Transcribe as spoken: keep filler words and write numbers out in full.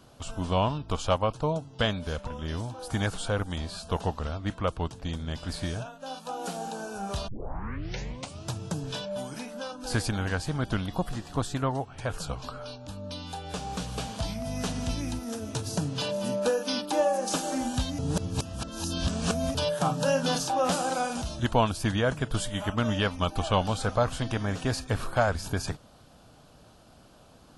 Σπουδών το Σάββατο πέντε Απριλίου στην αίθουσα Ερμής στο Κόγκρα, δίπλα από την εκκλησία, σε συνεργασία με το Ελληνικό Φοιτητικό Σύλλογο Herzog. Λοιπόν, στη διάρκεια του συγκεκριμένου γεύματος όμως θα υπάρξουν και μερικές ευχάριστες